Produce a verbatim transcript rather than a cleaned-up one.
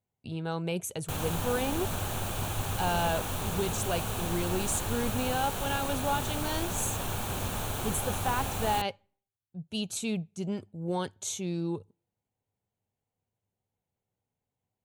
emo makes as whimpering, uh, which, like, really screwed me up when I was watching this. It's the fact that B two didn't want to